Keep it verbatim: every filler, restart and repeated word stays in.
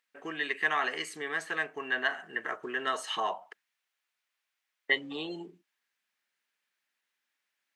كل اللي كانوا على اسمي مثلا كنا نبقى كلنا اصحاب تانيين.